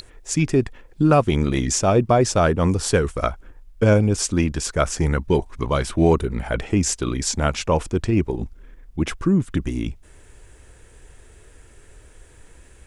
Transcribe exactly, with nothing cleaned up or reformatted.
seated lovingly side by side on the sofa, earnestly discussing a book the Vice Warden had hastily snatched off the table, which proved to be